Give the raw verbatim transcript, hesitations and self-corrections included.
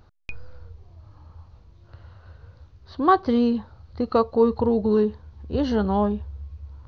смотри ты какой круглый и женой